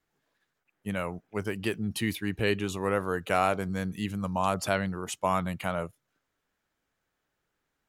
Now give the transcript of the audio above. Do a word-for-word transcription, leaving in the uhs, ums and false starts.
you know, with it getting two, three pages or whatever it got, and then even the mods having to respond and kind of